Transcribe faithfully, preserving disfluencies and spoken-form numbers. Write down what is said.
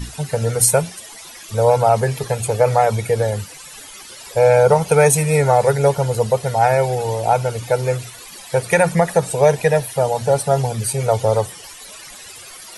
كان يوم السبت، اللي هو مع بنته كان شغال معايا قبل كده يعني. آه رحت بقى يا سيدي مع الراجل اللي هو كان مظبطني معاه، وقعدنا نتكلم. كانت كده في مكتب صغير كده في منطقة اسمها المهندسين لو تعرفوا.